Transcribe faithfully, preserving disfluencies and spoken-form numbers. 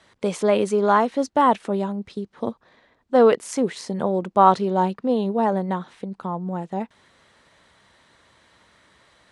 This lazy life is bad for young people, though it suits an old body like me well enough in calm weather.